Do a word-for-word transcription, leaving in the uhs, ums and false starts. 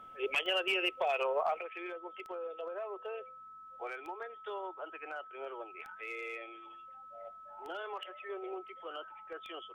Eh, mañana día de paro, ¿han recibido algún tipo de novedad ustedes? Por el momento, antes que nada, primero buen día. Eh, no hemos recibido ningún tipo de notificación sobre